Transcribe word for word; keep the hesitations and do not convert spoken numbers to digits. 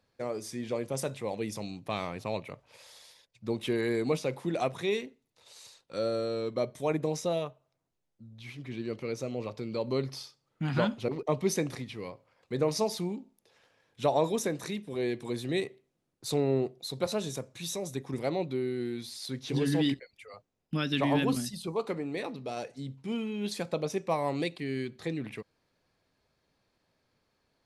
Euh, C'est genre une façade, tu vois. En vrai, ils s'en enfin, ils s'en rendent, tu vois. Donc, euh, moi, je trouve ça cool. Après, euh, bah, pour aller dans ça, du film que j'ai vu un peu récemment, genre Thunderbolt, genre, Mhm. j'avoue, un peu Sentry, tu vois. Mais dans le sens où, genre, en gros, Sentry, pour, ré- pour résumer, son, son personnage et sa puissance découlent vraiment de ce qu'il De ressent lui. lui-même, tu vois. Ouais, de Genre, en gros, lui-même, ouais. s'il se voit comme une merde, bah, il peut se faire tabasser par un mec euh, très nul, tu vois.